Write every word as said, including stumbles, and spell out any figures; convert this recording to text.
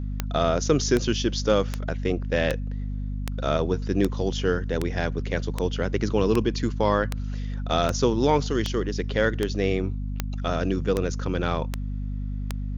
Uh, some censorship stuff. I think that uh, with the new culture that we have with cancel culture, I think it's going a little bit too far. Uh, so long story short, there's a character's name, uh, a new villain that's coming out.